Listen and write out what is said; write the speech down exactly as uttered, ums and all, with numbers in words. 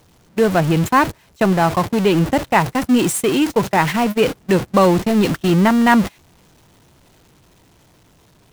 đưa vào hiến pháp, trong đó có quy định tất cả các nghị sĩ của cả hai viện được bầu theo nhiệm kỳ năm năm